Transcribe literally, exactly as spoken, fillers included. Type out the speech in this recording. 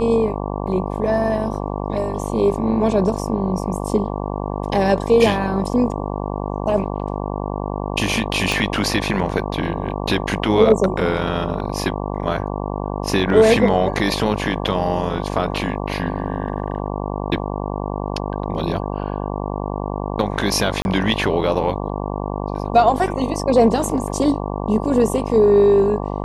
les couleurs. Euh, c'est... Moi, j'adore son, son style. Euh, après, il y a un film... Ah, tu, suis, tu suis tous ces films, en fait. Tu es plutôt... Ouais, euh, c'est... Ouais. C'est le ouais, film c'est... en question, tu t'en... Enfin, tu... tu... Comment dire? Donc, c'est un film de lui, tu regarderas. C'est ça. Bah, en fait, c'est juste que j'aime bien son style. Du coup, je sais que